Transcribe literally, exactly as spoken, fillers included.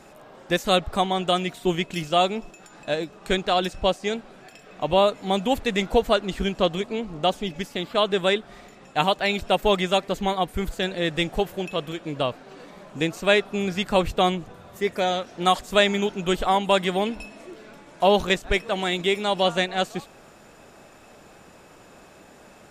Deshalb kann man da nichts so wirklich sagen. Äh, könnte alles passieren. Aber man durfte den Kopf halt nicht runterdrücken. Das finde ich ein bisschen schade, weil er hat eigentlich davor gesagt, dass man ab fünfzehn äh, den Kopf runterdrücken darf. Den zweiten Sieg habe ich dann circa nach zwei Minuten durch Armbar gewonnen. Auch Respekt an meinen Gegner, war sein erstes